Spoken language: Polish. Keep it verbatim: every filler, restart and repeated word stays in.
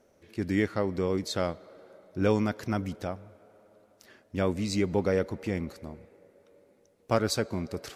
Kiedy jechał do ojca Leona Knabita, miał wizję Boga jako piękno. Parę sekund to trwało.